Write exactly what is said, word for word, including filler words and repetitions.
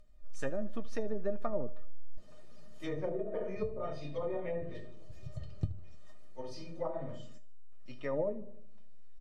serán subsedes del FAOT. Que se había perdido transitoriamente por cinco años y que hoy